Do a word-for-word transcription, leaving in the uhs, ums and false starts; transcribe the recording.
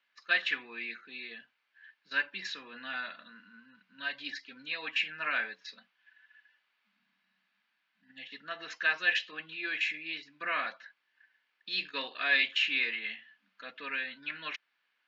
скачиваю их и записываю на, на диске. Мне очень нравится. Значит, надо сказать, что у нее еще есть брат Eagle Eye Cherry, который немножко